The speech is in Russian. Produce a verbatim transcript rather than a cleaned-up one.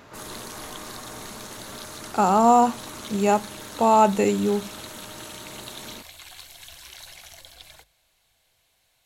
А, я падаю.